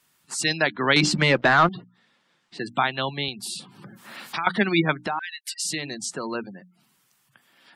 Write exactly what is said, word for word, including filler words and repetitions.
sin that grace may abound? He says, by no means. How can we have died into sin and still live in it?